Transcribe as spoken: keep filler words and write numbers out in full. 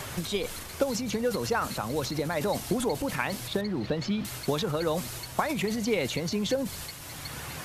制，洞悉全球走向，掌握世界脉动，无所不谈，深入分析。我是何荣，寰宇全世界全新升。